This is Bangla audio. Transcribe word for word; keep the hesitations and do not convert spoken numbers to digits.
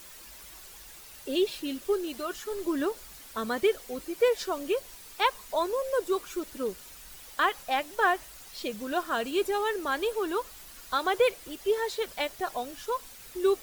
এই শিল্প নিদর্শনগুলো আমাদের অতীতের সঙ্গে এক অনন্য যোগসূত্র, আর একবার সেগুলো হারিয়ে যাওয়ার মানে হল আমাদের ইতিহাসের একটা অংশ লুপ্ত।